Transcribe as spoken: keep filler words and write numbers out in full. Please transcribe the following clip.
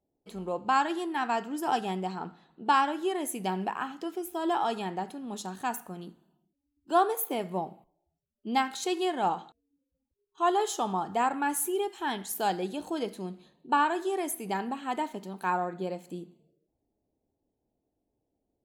تون رو برای نود روز آینده هم برای رسیدن به اهداف سال آینده‌تون مشخص کنید. گام سوم، نقشه راه. حالا شما در مسیر پنج ساله خودتون برای رسیدن به هدفتون قرار گرفتید.